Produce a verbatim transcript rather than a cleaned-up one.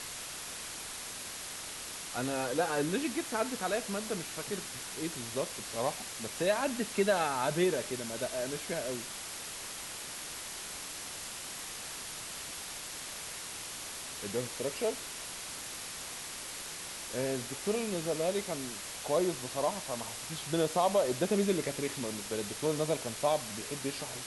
انا لا اللوجيك جيتس عدت عليا في ماده مش فاكر ايه بالظبط بصراحه، بس هي عدت كده عابره كده ما دققناش فيها قوي. الداتا ستراكشر الدكتور اللي نزلها لي كان كويس بصراحه، فما حسيتش الدنيا صعبه. الداتا بيز اللي كانت رخمه بالنسبه لي، الدكتور اللي نزل كان صعب، بيحب يشرح